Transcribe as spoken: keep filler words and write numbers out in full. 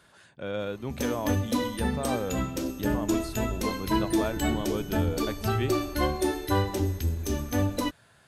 Euh, donc alors il n'y a, a pas euh, un mode son ou un mode normal ou un mode euh, activé.